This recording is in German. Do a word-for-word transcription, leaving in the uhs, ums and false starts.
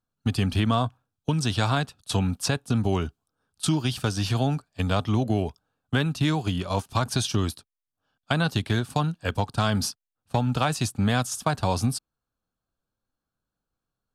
mit dem Thema Unsicherheit zum Z-Symbol. Zurich-Versicherung ändert Logo, wenn Theorie auf Praxis stößt. Ein Artikel von Epoch Times vom dreißigsten März zweitausendzwölf.